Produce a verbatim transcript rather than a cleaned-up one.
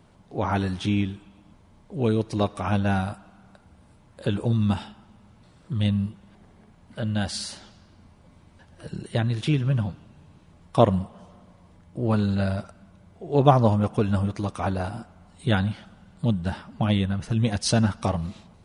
وعلى الجيل، ويطلق على الأمة من الناس، يعني الجيل منهم قرن، وبعضهم يقول أنه يطلق على يعني مدة معينة مثل مئة سنة قرن.